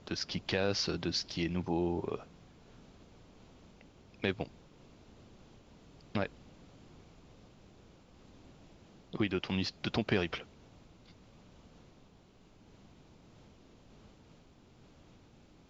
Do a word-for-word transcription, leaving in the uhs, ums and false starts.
de ce qui casse, de ce qui est nouveau. Mais bon. Ouais. Oui, de ton, de ton périple.